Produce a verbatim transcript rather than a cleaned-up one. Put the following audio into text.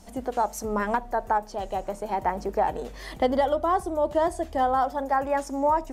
tetap semangat, tetap jaga kesehatan juga nih. Dan tidak lupa semoga segala urusan kalian semua juga